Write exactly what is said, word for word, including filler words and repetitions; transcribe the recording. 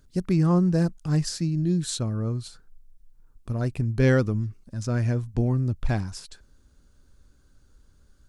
Yet beyond that I see new sorrows, but I can bear them as I have borne the past.